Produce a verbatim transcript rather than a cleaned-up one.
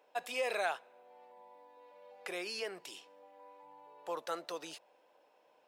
La tierra, creí en ti, por tanto dije,